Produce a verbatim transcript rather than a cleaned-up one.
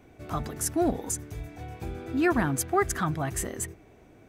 public schools, year-round sports complexes,